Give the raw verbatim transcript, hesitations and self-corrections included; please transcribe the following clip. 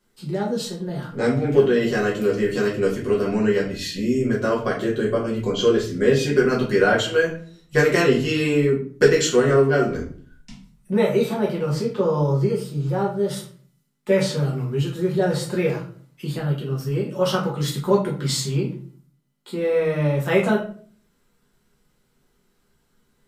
χιλιάδες εννέα. Να μην πούμε πότε είχε ανακοινωθεί, είχε ανακοινωθεί πρώτα μόνο για πι σι, μετά ως πακέτο υπάρχουν και κονσόλες στη μέση, πρέπει να το πειράξουμε. Είχαν κάνει εκεί πέντε έξι χρόνια να το βγάλουμε. Ναι, είχε ανακοινωθεί το δύο χιλιάδες τέσσερα νομίζω, το δύο χιλιάδες τρία είχε ανακοινωθεί ως αποκλειστικό του πι σι και θα ήταν